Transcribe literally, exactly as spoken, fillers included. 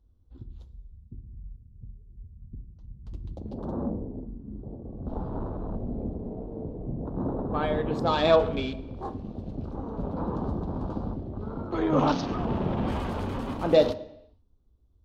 Fire does not help me. I'm dead.